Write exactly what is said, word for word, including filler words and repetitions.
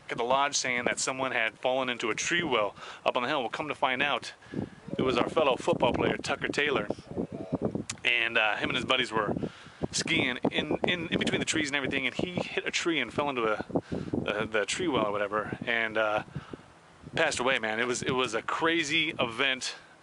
at the lodge saying that someone had fallen into a tree well up on the hill. We'll come to find out it was our fellow football player Tucker Taylor, and uh, him and his buddies were skiing in, in in between the trees and everything, and he hit a tree and fell into a the, the tree well or whatever, and uh, passed away. Man, it was it was a crazy event.